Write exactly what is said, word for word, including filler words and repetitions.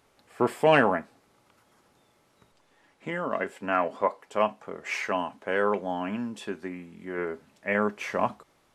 for firing. Here I've now hooked up a sharp air line to the uh, air chuck.